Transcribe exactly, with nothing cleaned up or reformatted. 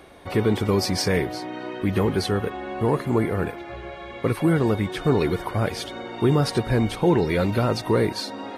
given to those he saves. We don't deserve it, nor can we earn it. But if we are to live eternally with Christ, we must depend totally on God's grace.